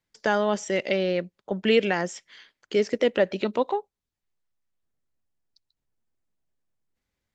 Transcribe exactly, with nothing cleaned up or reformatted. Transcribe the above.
gustado hacer, eh, cumplirlas. ¿Quieres que te platique un poco?